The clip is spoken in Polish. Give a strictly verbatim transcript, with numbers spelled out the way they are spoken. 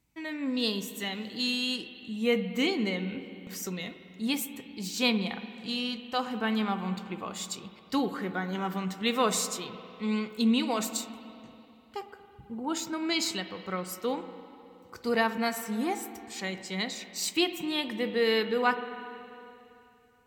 miejscem i jedynym w sumie jest Ziemia. I to chyba nie ma wątpliwości. Tu chyba nie ma wątpliwości. I miłość, tak głośno myślę po prostu, która w nas jest przecież, świetnie gdyby była